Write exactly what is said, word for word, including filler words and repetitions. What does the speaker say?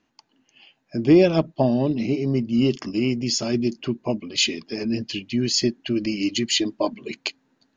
Thereupon he immediately decided to publish it and introduce it to the Egyptian public.